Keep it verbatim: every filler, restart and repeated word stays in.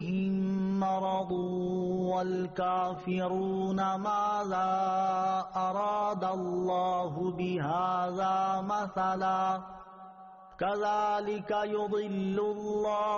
مرض والكافرون ماذا أراد الله بهذا مثلا كذلك يضل الله